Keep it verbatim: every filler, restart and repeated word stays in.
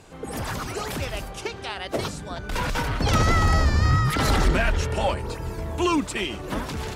You'll get a kick out of this one. Match point. Blue team.